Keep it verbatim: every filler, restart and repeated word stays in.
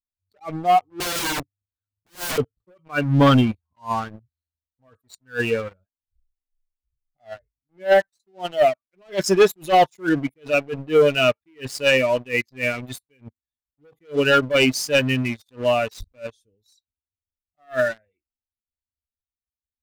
I'm not really going to put my money on Marcus Mariota. All right, next one up. And like I said, this was all true because I've been doing a P S A all day today. I've just been looking at what everybody's sending in these July specials. All right.